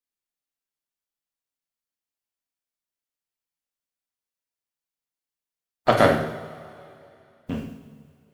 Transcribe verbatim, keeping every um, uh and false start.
明るい。